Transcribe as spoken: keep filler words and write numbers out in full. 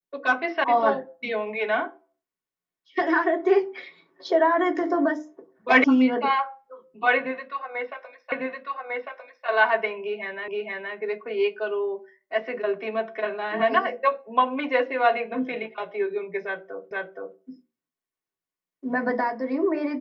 तो काफी सारी तो और होती होंगी ना। शरारतें शरारतें तो बस बड़ी ऐसी ही दीदी होती। का बड़ी दीदी तो हमेशा तुम्हें दीदी तो हमेशा तुम्हें सलाह देंगी है ना कि देखो ये करो, ऐसे गलती मत करना, है ना, वही एकदम मम्मी जैसी वाली एकदम फीलिंग आती होगी उनके साथ तो। मैं बता तो रही हूँ, मेरे